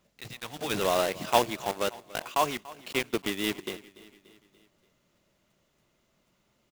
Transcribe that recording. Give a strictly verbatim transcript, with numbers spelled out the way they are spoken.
Is in the whole book is about like how he convert, like how he came to believe in